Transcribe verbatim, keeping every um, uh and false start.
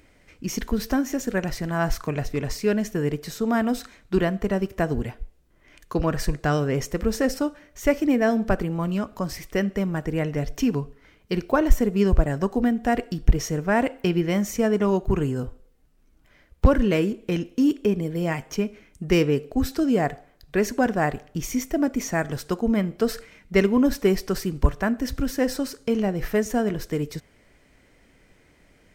y circunstancias relacionadas con las violaciones de derechos humanos durante la dictadura. Como resultado de este proceso, se ha generado un patrimonio consistente en material de archivo, el cual ha servido para documentar y preservar evidencia de lo ocurrido. Por ley, el I N D H debe custodiar, resguardar y sistematizar los documentos de algunos de estos importantes procesos en la defensa de los derechos